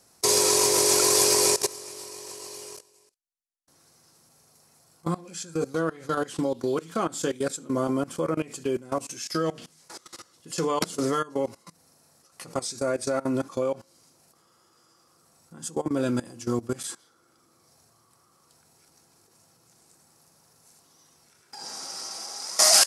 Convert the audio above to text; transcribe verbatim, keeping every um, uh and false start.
Well, this is a very, very small board. You can't see yet at the moment. What I need to do now is just drill the two holes for the variable capacitor out in the coil. That's a one millimeter drill bit.